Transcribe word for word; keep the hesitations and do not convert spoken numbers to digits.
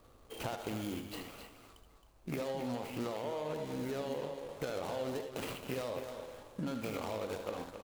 تقیید یا مصلحات یا در حال اختیار نه در حال قرار.